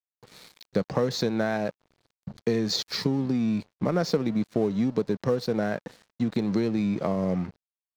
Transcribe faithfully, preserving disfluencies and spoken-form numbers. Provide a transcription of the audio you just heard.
the person that is truly, not necessarily before you, but the person that you can really um